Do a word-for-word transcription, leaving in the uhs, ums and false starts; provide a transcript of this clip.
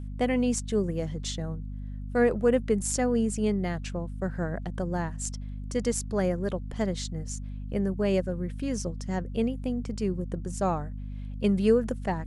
than her niece Julia had shown, for it would have been so easy and natural for her at the last to display a little pettishness in the way of a refusal to have anything to do with the bazaar, in view of the fact